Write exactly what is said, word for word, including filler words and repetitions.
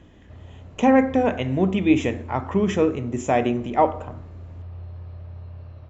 Character and motivation are crucial in deciding the outcome.